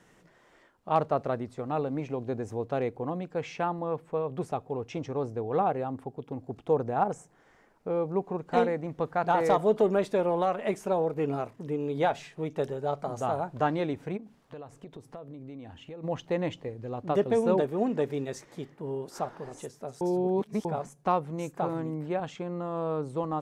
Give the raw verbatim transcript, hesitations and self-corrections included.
arta tradițională, mijloc de dezvoltare economică, și am dus acolo cinci roți de olare, am făcut un cuptor de ars, lucruri care, Ei, din păcate... Da, ați avut un meșter olar extraordinar din Iași, uite, de data asta. Da, Daniel Ifrim, de la schitul stavnic din Iași. El moștenește de la tatăl său. De pe unde, său, unde vine schitul, satul acesta? Stavnic, stavnic în Iași, în zona